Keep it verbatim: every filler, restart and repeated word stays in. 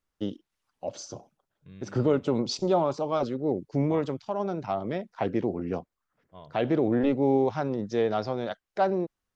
없어. 그래서 그걸 음, 좀 신경을 써가지고 국물을 어, 좀 털어낸 다음에 갈비를 올려. 어, 갈비를 올리고 한 이제 나서는 약간